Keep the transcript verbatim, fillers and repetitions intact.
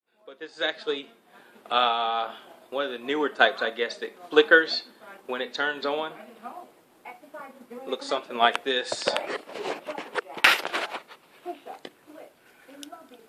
But this is actually uh, one of the newer types, I guess, that flickers when it turns on. It looks something like this.